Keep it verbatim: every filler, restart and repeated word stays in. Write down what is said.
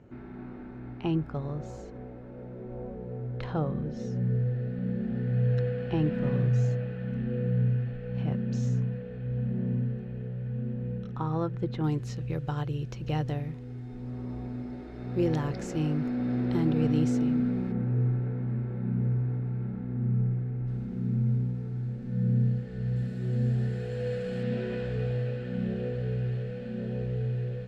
ankles, toes, ankles, hips. All of the joints of your body together, relaxing and releasing.